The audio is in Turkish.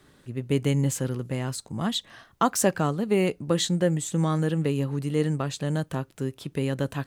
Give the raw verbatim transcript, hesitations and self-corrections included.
gibi bedenine sarılı beyaz kumaş, aksakallı ve başında Müslümanların ve Yahudilerin başlarına taktığı kipe ya da